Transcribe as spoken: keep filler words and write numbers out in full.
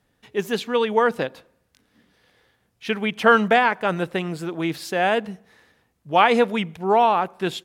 Is this really worth it? Should we turn back on the things that we've said? Why have we brought this